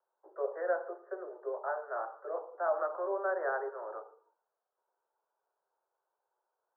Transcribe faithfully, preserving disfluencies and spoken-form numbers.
era sostenuto al nastro da una corona reale in oro.